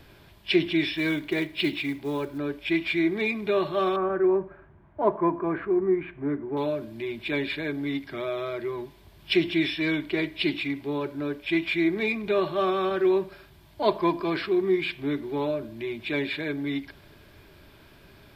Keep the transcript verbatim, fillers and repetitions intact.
Csicsi szőke, csicsi barna, csicsi mind a három, a kakasom is megvan, nincsen semmi károm. Csicsi szőke, csicsi barna, csicsi mind a három, a kakasom is megvan, nincsen semmi károm.